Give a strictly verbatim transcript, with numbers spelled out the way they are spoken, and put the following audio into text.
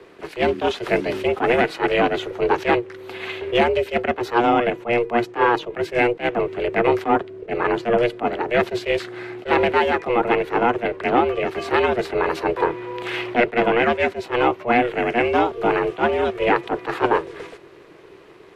ciento setenta y cinco aniversario de su fundación, y en diciembre pasado le fue impuesta a su presidente, don Felipe Monfort, de manos del obispo de la diócesis, la medalla como organizador del pregón diocesano de Semana Santa. El pregonero diocesano fue el reverendo don Antonio Díaz Tortajada,